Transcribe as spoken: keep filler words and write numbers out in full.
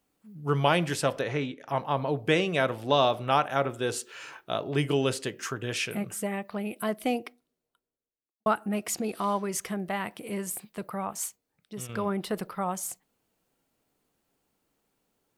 remind yourself that, hey, I'm, I'm obeying out of love, not out of this uh, legalistic tradition. Exactly. I think what makes me always come back is the cross, just mm. going to the cross.